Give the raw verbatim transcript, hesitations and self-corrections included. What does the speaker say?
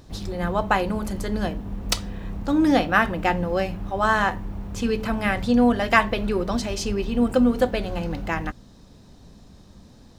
คิดเลยนะว่าไปนู่นฉันจะเหนื่อยต้องเหนื่อยมากเหมือนกันนุ้ยเพราะว่าชีวิตทำงานที่นู่นและการเป็นอยู่ต้องใช้ชีวิตที่นู่นก็ไม่รู้จะเป็นยังไงเหมือนกันนะ